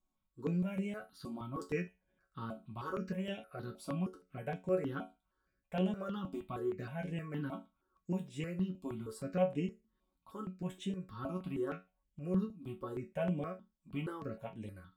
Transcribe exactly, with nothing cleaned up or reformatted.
ᱜᱚᱝᱜᱟ ᱨᱮᱭᱟᱜ ᱥᱚᱢᱟᱱ ᱚᱛᱮᱛ ᱟᱨ ᱵᱷᱟᱨᱚᱛ ᱨᱮᱭᱟᱜ ᱟᱨᱚᱵ ᱥᱟᱹᱢᱩᱫ ᱟᱰᱟ ᱠᱚ ᱨᱮᱭᱟᱜ ᱛᱟᱞᱟᱢᱟᱞᱟ ᱵᱮᱯᱟᱨᱤ ᱰᱟᱦᱟᱨ ᱨᱮ ᱢᱮᱱᱟᱜ ᱩᱡᱡᱚᱭᱤᱱᱤ ᱯᱳᱭᱞᱳ ᱥᱚᱛᱟᱵᱫᱤ ᱠᱷᱚᱱ ᱯᱚᱥᱪᱤᱢ ᱵᱷᱟᱨᱚᱛ ᱨᱮᱭᱟᱜ ᱢᱩᱲᱩᱫ ᱵᱮᱯᱟᱨᱤ ᱛᱟᱞᱢᱟ ᱵᱮᱱᱟᱣ ᱨᱟᱠᱟᱵ ᱞᱮᱱᱟ ᱾